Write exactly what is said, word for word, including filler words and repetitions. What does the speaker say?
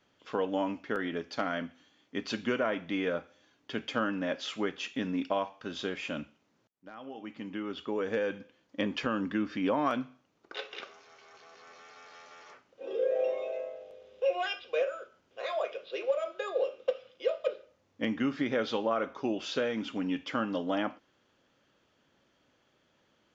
for a long period of time, it's a good idea to turn that switch in the off position. Now what we can do is go ahead and turn Goofy on. Well, that's better. Now I can see what I'm doing. Yep. And Goofy has a lot of cool sayings when you turn the lamp.